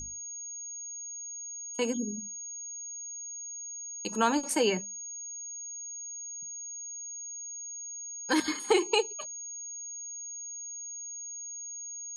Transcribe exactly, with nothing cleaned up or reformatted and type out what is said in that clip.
Economics सही है।